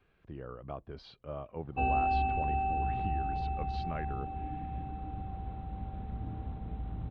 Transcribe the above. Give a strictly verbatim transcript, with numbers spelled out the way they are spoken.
the air about this uh, over the last twenty-four years of Snyder.